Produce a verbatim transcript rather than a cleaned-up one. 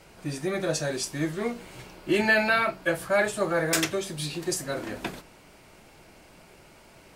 της Δήμητρας Αριστίδου είναι ένα ευχάριστο γαργαλιτό στην ψυχή και στην καρδιά.